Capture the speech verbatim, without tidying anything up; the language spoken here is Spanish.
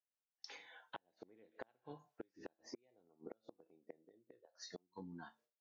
Al asumir el cargo, Luis García lo nombró superintendente de Acción Comunal.